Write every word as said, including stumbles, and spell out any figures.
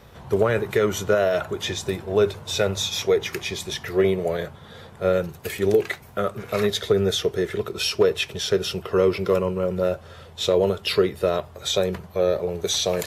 the wire that goes there, which is the lid sense switch, which is this green wire. Um, if you look at, I need to clean this up here, if you look at the switch, you can see there's some corrosion going on around there, so I want to treat that the same uh, along this side.